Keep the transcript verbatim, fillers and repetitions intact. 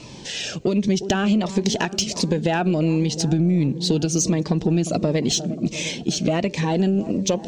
Und mich dahin auch wirklich aktiv zu bewerben und mich zu bemühen. So, das ist mein Kompromiss. Aber wenn ich, ich werde keinen Job